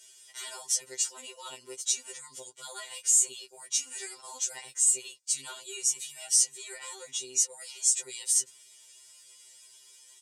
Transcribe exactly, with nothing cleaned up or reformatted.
Adults over twenty-one with Juvederm Volbella X C or Juvederm Ultra X C do not use if you have severe allergies or a history of severe